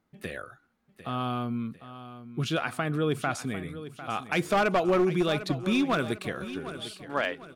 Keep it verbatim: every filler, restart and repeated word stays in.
there. Um, which I find really fascinating. Uh, I thought about what it would be like to be one of the characters. Right.